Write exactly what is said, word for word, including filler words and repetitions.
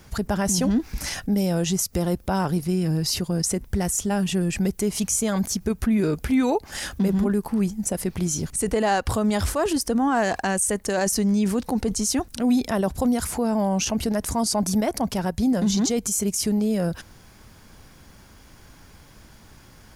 préparation, mmh. mais euh, j'espérais pas arriver euh, sur euh, cette place-là. Je, je m'étais fixée un petit peu plus, euh, plus haut, mais mmh. pour le coup, oui, ça fait plaisir. C'était la première fois justement à, à, cette, à ce niveau de compétition ? Oui, alors première fois en championnat de France en dix mètres, en carabine. Mmh. J'ai déjà été sélectionnée... Euh,